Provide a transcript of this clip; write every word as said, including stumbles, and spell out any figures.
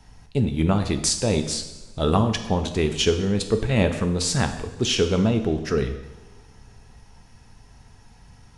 In the United States, a large quantity of sugar is prepared from the sap of the sugar maple tree.